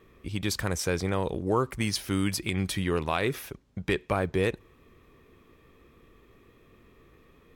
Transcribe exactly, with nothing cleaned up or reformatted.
he just kind of says, you know, work these foods into your life bit by bit.